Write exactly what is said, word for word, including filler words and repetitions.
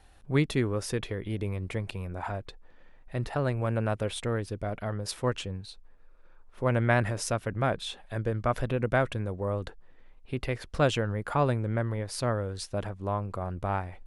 We two will sit here eating and drinking in the hut, and telling one another stories about our misfortunes. For when a man has suffered much, and been buffeted about in the world, he takes pleasure in recalling the memory of sorrows that have long gone by.